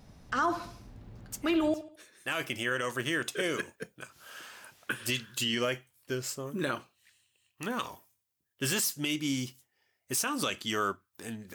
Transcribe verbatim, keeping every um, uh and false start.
เอ้าไม่รู้ Now I can hear it over here too. No. Did do you like this song? No. No. Does this maybe? It sounds like you're, and